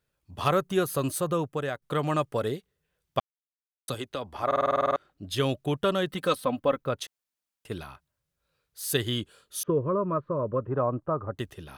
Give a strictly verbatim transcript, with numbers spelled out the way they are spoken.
ଭାରତୀୟ ସଂସଦ ଉପରେ ଆକ୍ରମଣ ପରେ ପାକିସ୍ତାନ ସହିତ ଭାରତର ଯେଉଁ କୂଟନୈତିକ ସମ୍ପର୍କ ଥିଲା, ସେହି ଷୋହଳ ମାସ ଅବଧିର ଅନ୍ତ ଘଟିଥିଲା।